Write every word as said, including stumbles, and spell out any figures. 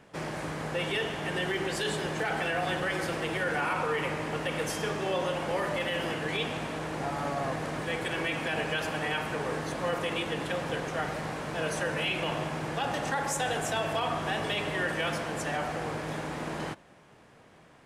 They get and they reposition the truck, and it only brings them to here to operating, but they can still go a little more, get into the green. Uh, they can make that adjustment afterwards, or if they need to tilt their truck at a certain angle, let the truck set itself up and then make your adjustments afterwards.